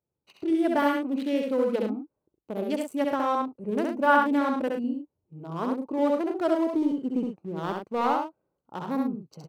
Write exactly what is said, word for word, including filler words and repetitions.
प्रियब्याङ्क् विशेषोऽयं त्रयस्यतां ऋणग्राहिणां प्रति नानुक्रोशं करोति इति ज्ञात्वा अहं